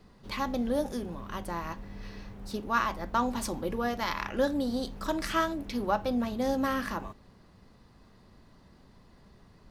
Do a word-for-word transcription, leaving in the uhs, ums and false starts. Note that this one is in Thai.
ถ้าเป็นเรื่องอื่นหมออาจจะคิดว่าอาจจะต้องผสมไปด้วยแต่เรื่องนี้ค่อนข้างถือว่าเป็นไมเนอร์มากค่ะหมอ